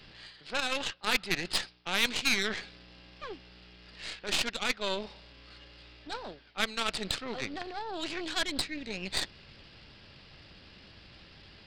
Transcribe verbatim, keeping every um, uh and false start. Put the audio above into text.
Well, I did it. I am here. Hmm. Uh, should I go? No. I'm not intruding. Uh, no, no, you're not intruding.